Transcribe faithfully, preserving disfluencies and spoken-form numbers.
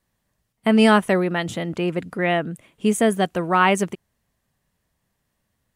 And the author we mentioned, David Grimm, he says that the rise of the